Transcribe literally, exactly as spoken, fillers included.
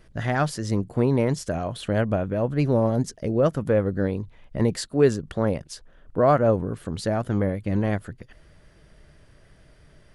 The house is in Queen Anne style, surrounded by velvety lawns, a wealth of evergreen, and exquisite plants, brought over from South America and Africa.